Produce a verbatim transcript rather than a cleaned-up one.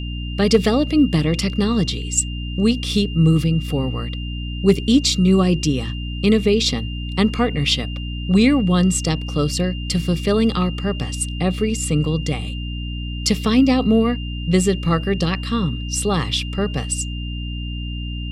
By developing better technologies, we keep moving forward. With each new idea, innovation, and partnership, we're one step closer to fulfilling our purpose every single day. To find out more, visit parker dot com slash purpose.